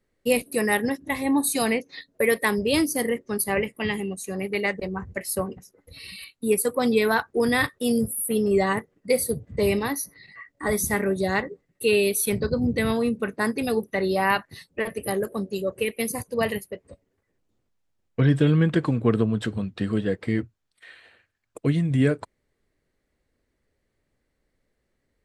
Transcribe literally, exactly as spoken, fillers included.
y gestionar nuestras emociones, pero también ser responsables con las emociones de las demás personas. Y eso conlleva una infinidad de subtemas a desarrollar que siento que es un tema muy importante y me gustaría platicarlo contigo. ¿Qué piensas tú al respecto? Pues literalmente concuerdo mucho contigo, ya que hoy en día